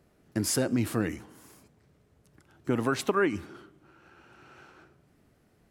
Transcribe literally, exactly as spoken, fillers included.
and set me free. Go to verse three.